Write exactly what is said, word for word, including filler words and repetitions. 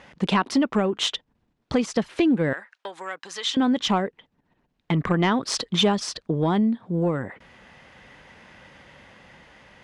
The captain approached, placed a finger over a position on the chart, and pronounced just one word.